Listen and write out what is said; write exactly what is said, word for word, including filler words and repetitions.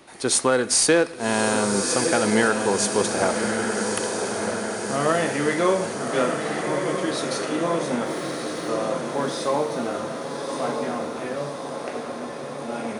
Just let it sit and some kind of miracle is supposed to happen. Alright, here we go. We've got one point three six kilos and a uh, coarse salt in a five gallon pail. And I'm going